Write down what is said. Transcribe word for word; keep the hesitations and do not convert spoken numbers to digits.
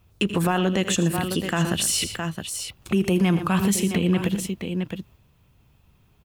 υποβάλλονται εξωνεφρική κάθαρση. Είτε είναι αιμοκάθαρση, είτε είναι περιττή.